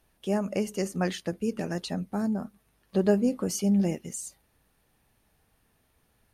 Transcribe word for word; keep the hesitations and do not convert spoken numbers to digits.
Kiam estis malŝtopita la ĉampano, Ludoviko sin levis.